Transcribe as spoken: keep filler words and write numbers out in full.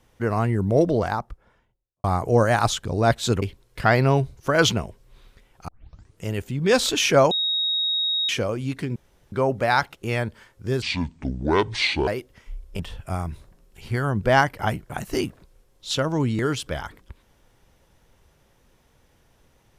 it on your mobile app uh, or ask Alexa to Kino Fresno. Uh, and if you miss a show, show, you can go back and visit the website and um, hear them back, I, I think, several years back.